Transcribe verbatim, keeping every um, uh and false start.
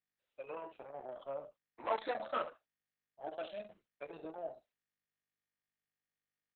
שלום, שלום וברכה. מה שלומך? ברוך השם, בסדר גמור.